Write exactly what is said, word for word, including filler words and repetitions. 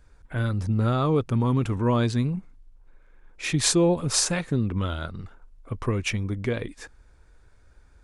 And now, at the moment of rising, she saw a second man approaching the gate.